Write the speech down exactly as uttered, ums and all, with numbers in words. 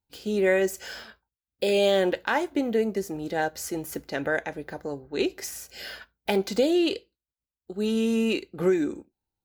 educators. And I've been doing this meetup since September, every couple of weeks. And today we grew.